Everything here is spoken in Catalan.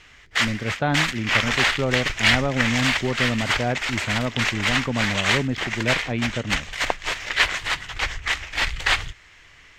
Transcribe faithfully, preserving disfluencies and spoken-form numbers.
Mentrestant, l'Internet Explorer anava guanyant quota de mercat i s'anava consolidant com el navegador més popular a Internet.